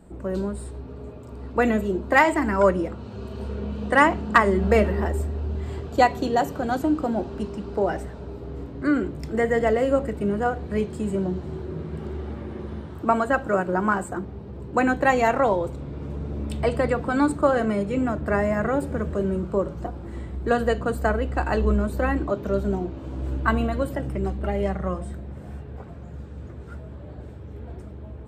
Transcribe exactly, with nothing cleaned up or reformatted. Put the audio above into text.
Podemos, bueno, en fin, trae zanahoria, trae alberjas, que aquí las conocen como pitipoas. Mm, desde ya le digo que tiene un sabor riquísimo. Vamos a probar la masa. Bueno, trae arroz. El que yo conozco de Medellín no trae arroz, pero pues no importa. Los de Costa Rica, algunos traen, otros no. A mí me gusta el que no trae arroz.